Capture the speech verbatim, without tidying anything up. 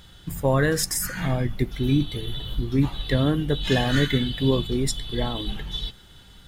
Forests are depleted, we turn the planet into a waste ground.